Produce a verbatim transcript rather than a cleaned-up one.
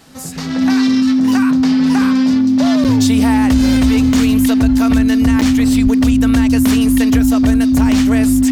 She had big dreams of becoming an actress. She would read the magazines and dress up in a tight dress.